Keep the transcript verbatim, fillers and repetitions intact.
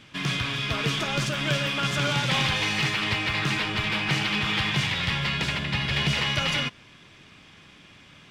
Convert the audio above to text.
But it doesn't really matter at all.